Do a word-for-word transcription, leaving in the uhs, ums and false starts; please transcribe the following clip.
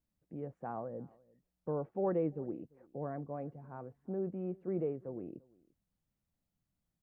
be a salad for four days a week, or I'm going to have a smoothie three days a week.